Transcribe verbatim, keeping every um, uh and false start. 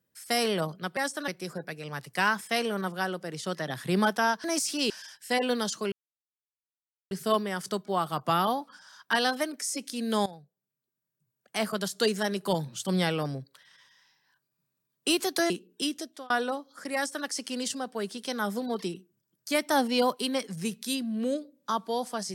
Θέλω να πιάσετε να πετύχω επαγγελματικά, θέλω να βγάλω περισσότερα χρήματα, να ισχύει. Θέλω να ασχοληθώ με αυτό που αγαπάω, αλλά δεν ξεκινώ έχοντας το ιδανικό στο μυαλό μου. Είτε το είτε το άλλο, χρειάζεται να ξεκινήσουμε από εκεί και να δούμε ότι και τα δύο είναι δική μου απόφαση.